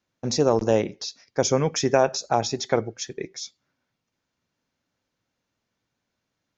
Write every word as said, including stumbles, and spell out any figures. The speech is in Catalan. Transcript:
A diferència d'aldehids, que són oxidats a àcids carboxílics.